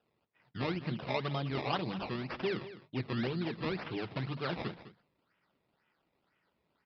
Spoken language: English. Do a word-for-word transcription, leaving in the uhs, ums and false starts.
Now you can call them on your auto insurance too, with the Name Your Price tool from Progressive.